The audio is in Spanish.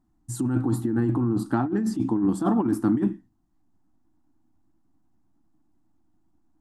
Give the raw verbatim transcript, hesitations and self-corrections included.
Es una cuestión ahí con los cables y con los árboles también.